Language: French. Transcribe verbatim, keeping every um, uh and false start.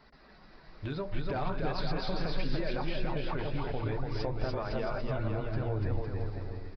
Deux ans plus tard, l'association s'affiliait à l'Archiconfrérie romaine Santa Maria in Monterone.